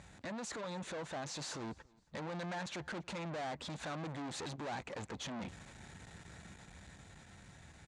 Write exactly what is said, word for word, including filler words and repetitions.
and the scullion fell fast asleep, and when the master cook came back he found the goose as black as the chimney.